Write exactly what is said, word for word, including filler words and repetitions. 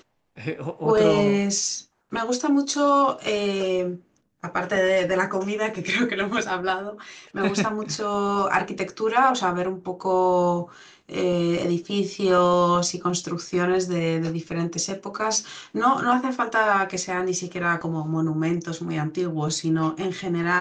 Eh, o- otro... Pues me gusta mucho, eh, aparte de, de la comida, que creo que lo hemos hablado, me gusta mucho arquitectura, o sea, ver un poco eh, edificios y construcciones de, de diferentes épocas. No, no hace falta que sean ni siquiera como monumentos muy antiguos, sino en general